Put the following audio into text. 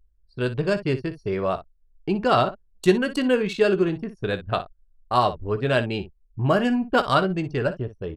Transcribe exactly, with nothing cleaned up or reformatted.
శ్రద్ధగా చేసే సేవ, ఇంకా చిన్న చిన్న విషయాల గురించి శ్రద్ధ ఆ భోజనాన్ని మరింత ఆనందించేలా చేస్తాయి.